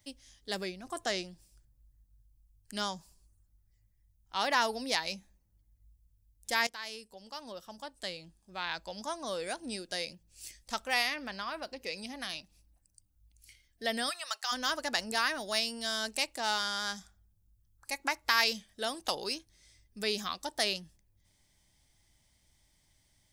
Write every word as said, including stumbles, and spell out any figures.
là vì nó có tiền. No. Ở đâu cũng vậy. Trai Tây cũng có người không có tiền và cũng có người rất nhiều tiền. Thật ra mà nói về cái chuyện như thế này, là nếu như mà con nói với các bạn gái mà quen uh, các uh, các bác Tây lớn tuổi vì họ có tiền,